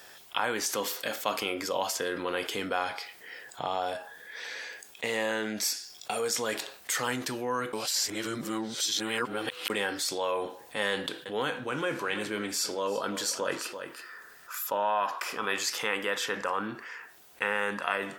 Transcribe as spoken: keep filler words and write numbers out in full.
I was still f- fucking exhausted when I came back. Uh, and I was like trying to work, damn slow. And when, when my brain is moving slow, I'm just like, like, fuck, and I just can't get shit done. And I